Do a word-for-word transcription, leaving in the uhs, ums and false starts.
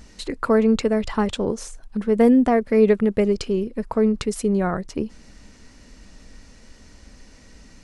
according to their titles, and within their grade of nobility according to seniority.